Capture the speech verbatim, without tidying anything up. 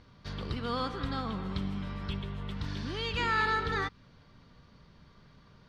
We both know it. We got